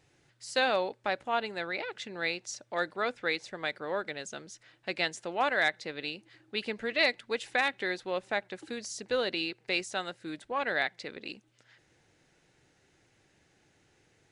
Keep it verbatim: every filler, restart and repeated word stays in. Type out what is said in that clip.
So, by plotting the reaction rates, or growth rates for microorganisms, against the water activity, we can predict which factors will affect a food's stability based on the food's water activity.